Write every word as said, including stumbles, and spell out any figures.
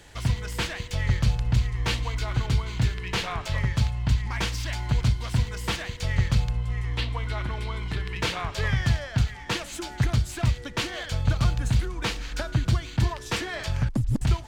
Guess who comes out the camp? The undisputed heavyweight box champ. Don't